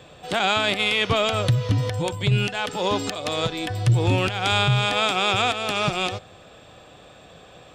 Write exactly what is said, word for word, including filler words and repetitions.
Saheb Govinda Pokhari Pune